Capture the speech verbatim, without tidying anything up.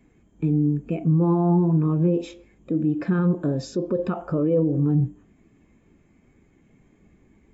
and get more knowledge to become a super top career woman.